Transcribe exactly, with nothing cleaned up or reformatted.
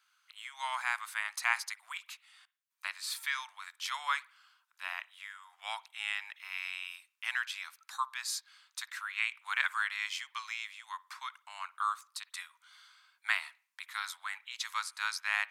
You all have a fantastic week that is filled with joy, that you walk in a energy of purpose to create whatever it is you believe you were put on earth to do. Man, because when each of us does that,